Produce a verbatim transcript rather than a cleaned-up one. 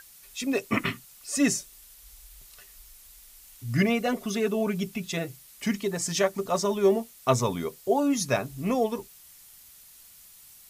Şimdi siz güneyden kuzeye doğru gittikçe Türkiye'de sıcaklık azalıyor mu? Azalıyor. O yüzden ne olur?